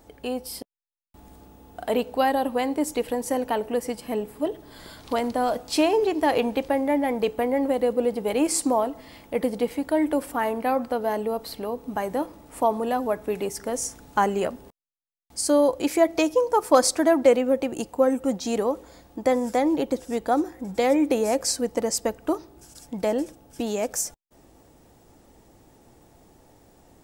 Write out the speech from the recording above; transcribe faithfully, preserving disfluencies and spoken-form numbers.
is required, or when this differential calculus is helpful, when the change in the independent and dependent variable is very small, it is difficult to find out the value of slope by the formula what we discussed earlier. So, if you are taking the first order derivative equal to zero, then then it is become del dx with respect to del px.